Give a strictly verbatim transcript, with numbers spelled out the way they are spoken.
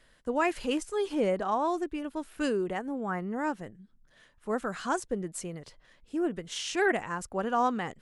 The wife hastily hid all the beautiful food and the wine in her oven, for if her husband had seen it, he would have been sure to ask what it all meant.